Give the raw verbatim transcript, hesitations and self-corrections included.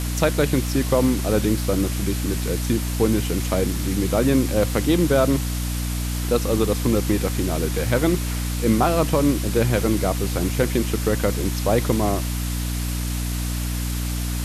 zeitgleich ins Ziel kommen, allerdings dann natürlich mit äh, zielfreundlich entscheidend die Medaillen äh, vergeben werden. Das ist also das hundert Meter Finale der Herren. Im Marathon der Herren gab es einen Championship Record in zwei Komma